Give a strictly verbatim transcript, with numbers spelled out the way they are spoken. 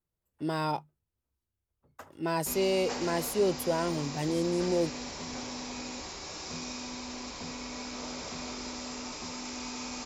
ma si otu ahụ banye n'ime ogige